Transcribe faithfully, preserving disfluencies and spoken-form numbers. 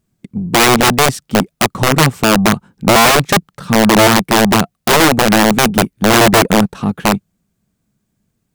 ꯕꯪꯒ꯭ꯂꯥꯗꯦꯁꯀꯤ ꯑꯈꯧꯔꯥ ꯐꯥꯎꯕ ꯅꯣꯡꯆꯨꯞ ꯊꯪꯕ ꯃꯥꯏꯀꯩꯗ ꯑꯅꯧꯕ ꯔꯦꯜꯋꯦꯒꯤ ꯂꯝꯕꯤ ꯑꯃ ꯊꯥꯈ꯭ꯔꯦ꯫